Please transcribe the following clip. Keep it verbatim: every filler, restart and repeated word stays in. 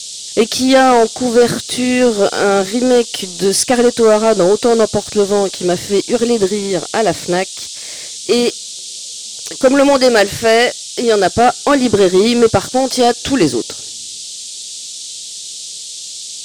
et qui a en couverture un remake de Scarlett O'Hara dans Autant n'emporte le vent, qui m'a fait hurler de rire à la Fnac. Et comme le monde est mal fait, il n'y en a pas en librairie, mais par contre il y a tous les autres.